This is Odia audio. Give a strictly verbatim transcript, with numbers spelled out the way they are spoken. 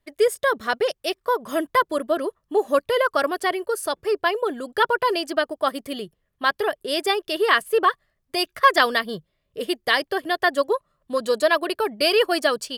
ନିର୍ଦ୍ଦିଷ୍ଟ ଭାବେ ଏକ ଘଣ୍ଟା ପୂର୍ବରୁ ମୁଁ ହୋଟେଲ କର୍ମଚାରୀଙ୍କୁ ସଫେଇ ପାଇଁ ମୋ ଲୁଗାପଟା ନେଇଯିବାକୁ କହିଥିଲି, ମାତ୍ର ଏଯାଏଁ କେହି ଆସିବା ଦେଖାଯାଉନାହିଁ। ଏହି ଦାୟିତ୍ୱହୀନତା ଯୋଗୁଁ ମୋ ଯୋଜନାଗୁଡ଼ିକ ଡେରି ହୋଇଯାଉଛି!